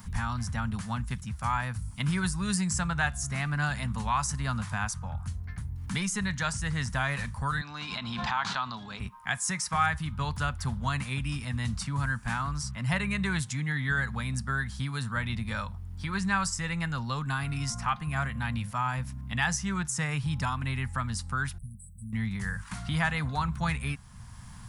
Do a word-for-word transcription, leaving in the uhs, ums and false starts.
pounds down to one fifty-five, and he was losing some of that stamina and velocity on the fastball. Mason adjusted his diet accordingly and he packed on the weight. At six five, he built up to one eighty and then two hundred pounds, and heading into his junior year at Waynesburg, he was ready to go. He was now sitting in the low nineties, topping out at ninety-five, and as he would say, he dominated from his first junior year. He had a one point eight